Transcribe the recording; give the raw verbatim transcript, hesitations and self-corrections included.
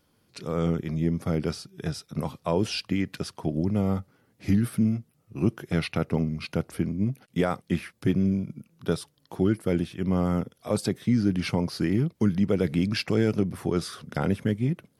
äh, in jedem Fall, dass es noch aussteht, dass Corona-Hilfen, Rückerstattungen stattfinden. Ja, ich bin das Kult, weil ich immer aus der Krise die Chance sehe und lieber dagegen steuere, bevor es gar nicht mehr geht.